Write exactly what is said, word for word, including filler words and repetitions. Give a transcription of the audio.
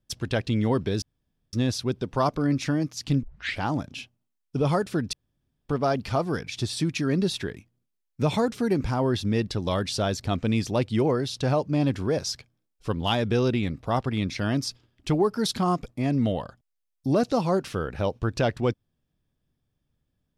protecting your business with the proper insurance can be a challenge. The Hartford provide coverage to suit your industry. The Hartford empowers mid to large size companies like yours to help manage risk, from liability and property insurance to workers' comp and more. Let The Hartford help protect what